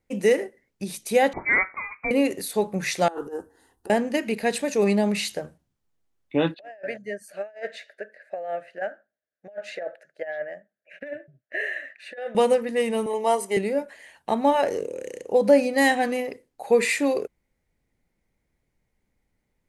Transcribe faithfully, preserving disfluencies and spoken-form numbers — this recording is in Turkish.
de ihtiyaç beni sokmuşlardı. Ben de birkaç maç oynamıştım. Gerçekten. Bildiğin sahaya çıktık falan filan. Maç yaptık yani. Şu an bana bile inanılmaz geliyor. Ama e, o da yine hani koşu